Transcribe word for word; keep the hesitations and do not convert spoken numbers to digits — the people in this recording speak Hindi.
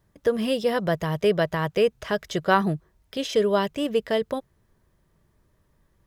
तुम्हें यह बताते बताते थक चुका हूँ कि शुरुआती विकल्पों